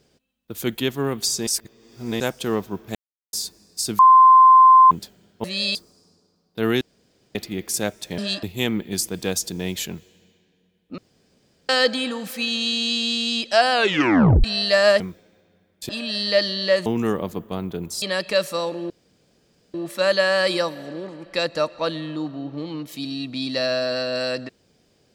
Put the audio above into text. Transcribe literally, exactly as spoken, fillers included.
the forgiver of sins, and the acceptor of repentance, severe. There is no deity except Him. To Him is the destination. Owner of abundance. فلا يغررك تقلبهم في البلاد